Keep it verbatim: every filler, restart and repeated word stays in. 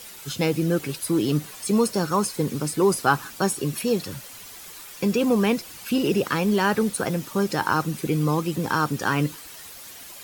So schnell wie möglich zu ihm. Sie musste herausfinden, was los war, was ihm fehlte. In dem Moment fiel ihr die Einladung zu einem Polterabend für den morgigen Abend ein.